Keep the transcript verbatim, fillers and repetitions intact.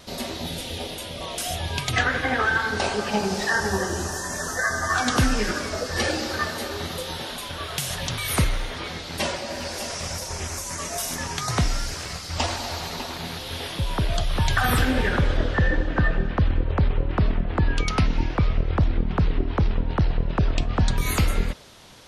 Everything around me became suddenly unreal. Unreal.